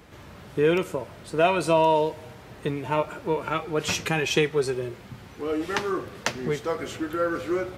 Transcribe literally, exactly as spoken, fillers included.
Beautiful. So that was all in how, how what kind of shape was it in? Well, you remember you we, stuck a screwdriver through it?